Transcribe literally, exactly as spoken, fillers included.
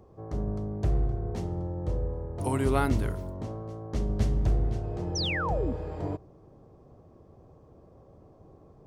Oleander.